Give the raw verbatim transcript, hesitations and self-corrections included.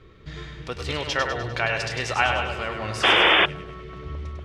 But the tingle chart will guide us to his island if we ever want to see it.